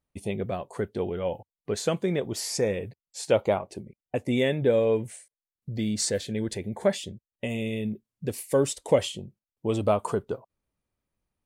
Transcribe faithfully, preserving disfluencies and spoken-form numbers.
anything about crypto at all. But something that was said stuck out to me. At the end of the session, they were taking questions. And the first question was about crypto.